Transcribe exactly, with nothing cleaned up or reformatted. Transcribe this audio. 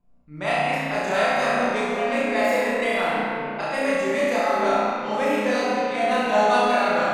ਮੈਂ ਇਸ ਅਜਾਇਬ ਘਰ ਨੂੰ ਵੇਖਣ ਲਈ ਪੈਸੇ ਦਿੱਤੇ ਹਨ, ਅਤੇ ਮੈਂ ਜਿਵੇਂ ਚਾਹਾਂਗਾ ਉਵੇਂ ਹੀ ਕਲਾਕ੍ਰਿਤੀਆਂ ਨਾਲ ਗੱਲਬਾਤ ਕਰਾਂਗਾ!